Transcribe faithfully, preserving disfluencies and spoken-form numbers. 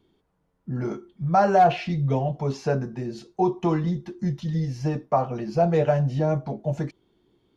Le malachigan possède des otolithes utilisés par les Amérindiens pour confectionner